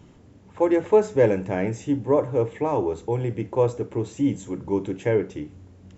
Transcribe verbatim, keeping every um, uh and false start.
For their first Valentine's he brought her flowers only because the proceeds would go to charity